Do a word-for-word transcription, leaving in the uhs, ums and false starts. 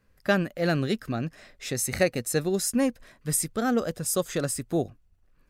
כאן אלן ריקמן, ששיחק את סוורוס סנייפ, וסיפרה לו את הסוף של הסיפור.